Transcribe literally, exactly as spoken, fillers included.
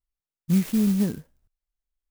Ny fin hed.